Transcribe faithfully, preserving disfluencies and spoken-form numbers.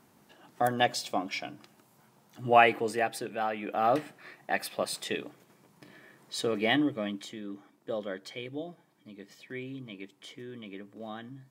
our next function. Y equals the absolute value of x plus two. So again, we're going to build our table. Negative three, negative two, negative one,